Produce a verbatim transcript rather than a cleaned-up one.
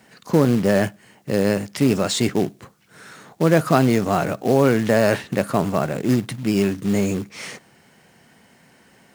kunde eh, trivas ihop. Och det kan ju vara ålder, det kan vara utbildning.